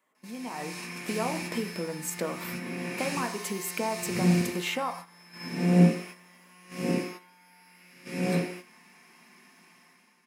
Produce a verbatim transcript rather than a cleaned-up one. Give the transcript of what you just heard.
You know, the old people and stuff, they might be too scared to go into the shop.